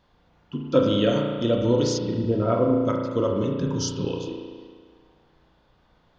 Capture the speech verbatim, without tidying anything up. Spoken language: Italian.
Tuttavia, i lavori si rivelarono particolarmente costosi.